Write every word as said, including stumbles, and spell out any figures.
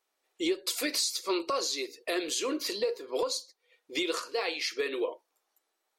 Yeṭṭef-it s tfenṭazit amzun tella tebɣest di lexdeɛ yecban wa.